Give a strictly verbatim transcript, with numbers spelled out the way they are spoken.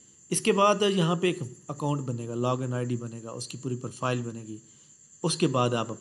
इसके बाद यहाँ पे एक अकाउंट बनेगा, लॉगिन आईडी बनेगा, उसकी पूरी प्रोफाइल बनेगी। उसके बाद आप